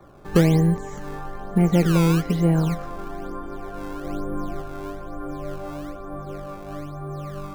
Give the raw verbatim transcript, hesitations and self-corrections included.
Dans met het leven zelf.